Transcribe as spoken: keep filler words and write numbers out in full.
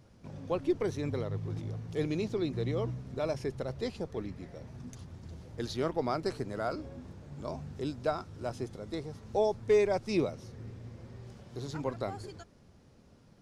Cualquier presidente de la República, el ministro del Interior da las estrategias políticas, el señor comandante general, ¿no? Él da las estrategias operativas, eso es importante.